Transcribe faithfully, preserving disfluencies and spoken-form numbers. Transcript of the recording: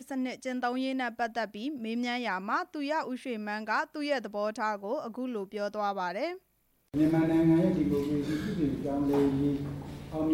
Senate Gentoyena Patabi, Mimia Yama, Tuya Ushi Manga, Tuya the Botago, a Gulu Pio Tuabare.